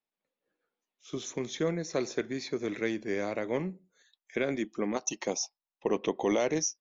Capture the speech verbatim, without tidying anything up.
Sus funciones al servicio del rey de Aragón eran diplomáticas, protocolares